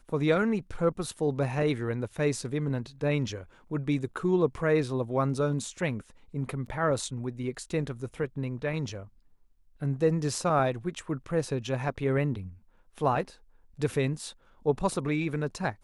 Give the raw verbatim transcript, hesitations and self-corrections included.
for the only purposeful behavior in the face of imminent danger would be the cool appraisal of one's own strength in comparison with the extent of the threatening danger, and then decide which would presage a happier ending, flight, defense, or possibly even attack.